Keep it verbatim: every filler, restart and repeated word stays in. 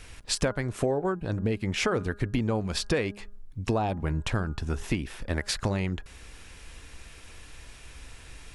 Stepping forward and making sure there could be no mistake, Gladwin turned to the thief and exclaimed,